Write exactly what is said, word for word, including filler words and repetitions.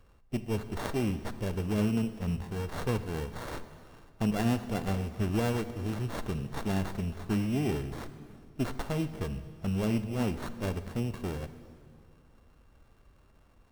it was besieged by the Roman Emperor Severus, and after a heroic resistance lasting three years, was taken and laid waste by the conqueror.